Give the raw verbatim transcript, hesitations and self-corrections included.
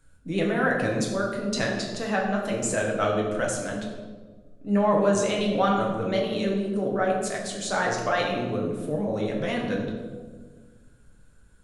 The Americans were content to have nothing said about impressment, nor was any one of the many illegal rights exercised by England formally abandoned.